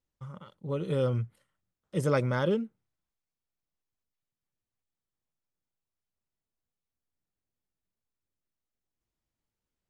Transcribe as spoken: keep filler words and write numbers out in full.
Uh, what um is it like Madden?